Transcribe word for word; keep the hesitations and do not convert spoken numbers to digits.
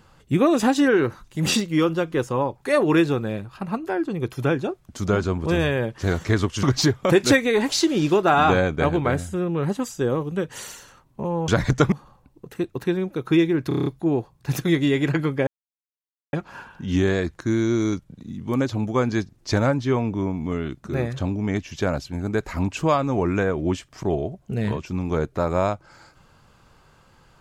이거는 사실 김기식 위원장께서 꽤 오래전에 한 한 달 전인가 두 달 전? 두 달 전부터 네. 제가 계속 준 거죠. 대책의 네. 핵심이 이거다라고 네, 네, 말씀을 네. 하셨어요. 근데 어, 부장했던 어떻게 어떻게 됩니까? 그 얘기를 듣고 대통령이 얘기를 한 건가요? 예, 그 이번에 정부가 이제 재난지원금을 그 네. 전 국민에게 주지 않았습니까? 근데 당초와는 원래 오십 퍼센트 네. 어, 주는 거였다가